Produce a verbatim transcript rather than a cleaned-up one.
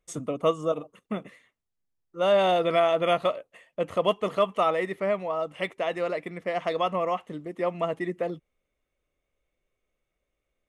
بس انت بتهزر. لا يا ده انا ده انا خ... اتخبطت الخبطه على ايدي فاهم، وضحكت عادي ولا كأني في اي حاجه. بعد ما روحت البيت ياما هاتيلي تلج.